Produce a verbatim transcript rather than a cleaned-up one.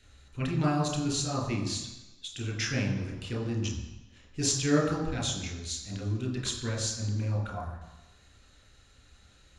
Twenty miles to the southeast stood a train with a killed engine, hysterical passengers, and a looted express and mail car.